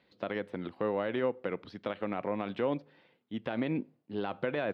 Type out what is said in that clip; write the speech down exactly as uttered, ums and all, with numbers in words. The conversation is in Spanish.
targets en el juego aéreo, pero pues sí trajeron a Ronald Jones. Y también la pérdida de